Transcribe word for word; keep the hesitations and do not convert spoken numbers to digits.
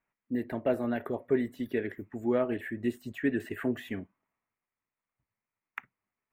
N'étant pas en accord politique avec le pouvoir, il fut destitué de ses fonctions.